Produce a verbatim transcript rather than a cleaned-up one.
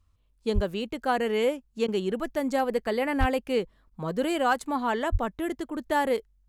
எங்க வீட்டுக்காரரு எங்க இருபத்தஞ்சாவது கல்யாண நாளைக்கு மதுரை ராஜ்மஹால்ல பட்டு எடுத்து குடுத்தாரு.